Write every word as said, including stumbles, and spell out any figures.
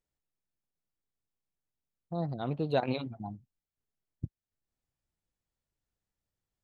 হ্যাঁ হ্যাঁ, আমি তো জানিও না।